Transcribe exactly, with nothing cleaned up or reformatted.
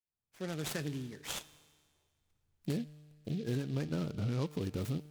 for another seventy years. Yeah, and it might not. I mean, hopefully it doesn't.